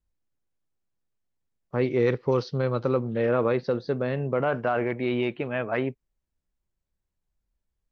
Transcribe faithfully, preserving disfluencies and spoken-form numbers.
भाई एयरफोर्स में मतलब मेरा भाई सबसे बहन बड़ा टारगेट यही है कि मैं भाई